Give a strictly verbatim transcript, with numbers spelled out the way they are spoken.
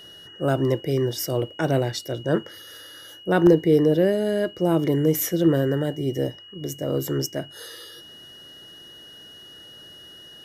labne peyniri solup aralashtirdim. Labne peyniri plavlenniy sirmi nima deydi bizda o'zimizda.